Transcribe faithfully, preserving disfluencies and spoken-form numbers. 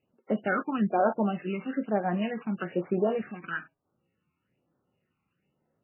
Está documentada como a iglesia sufragánea de Santa Cecilia Alejandrina.